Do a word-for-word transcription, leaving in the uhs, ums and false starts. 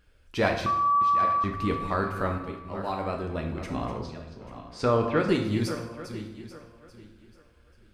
ChatGPT apart from a lot of other language models. So throughout the user